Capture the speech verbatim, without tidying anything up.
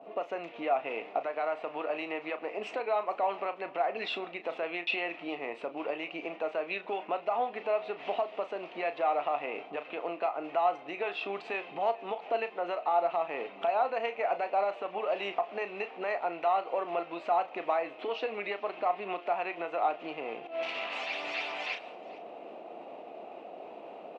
पसंद किया है। अदाकारा सबूर अली ने भी अपने इंस्टाग्राम अकाउंट पर अपने ब्राइडल शूट की तस्वीर शेयर की हैं। सबूर अली की इन तस्वीर को मद्दाहों की तरफ से बहुत पसंद किया जा रहा है, जबकि उनका अंदाज दीगर शूट से बहुत मुख्तलिफ नजर आ रहा है। ख्याल रहे कि अदाकारा सबूर अली अपने नित नए अंदाज और मलबूसात के बायस सोशल मीडिया पर काफी मुतहरिक नजर आती हैं।